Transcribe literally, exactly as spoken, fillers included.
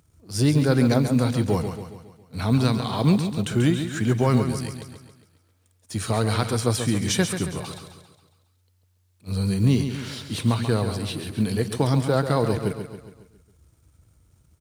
sägen da den ganzen Tag die Bäume. Dann haben sie am Abend natürlich viele Bäume gesägt. Die Frage, hat das was für ihr Geschäft gebracht? Dann sagen sie, nee, ich mache ja, was ich, ich bin Elektrohandwerker oder ich bin